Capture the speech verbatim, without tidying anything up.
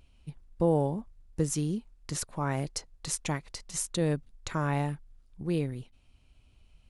bore, busy, disquiet, distract, disturb, tire, weary.